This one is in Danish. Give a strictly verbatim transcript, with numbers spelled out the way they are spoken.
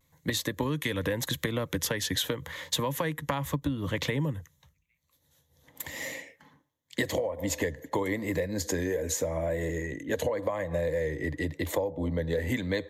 hvis det både gælder danske spillere og Bet tre seks fem. Så hvorfor ikke bare forbyde reklamerne? Jeg tror, at vi skal gå ind et andet sted. Altså, øh, jeg tror ikke vejen er et, et, et forbud, men jeg er helt med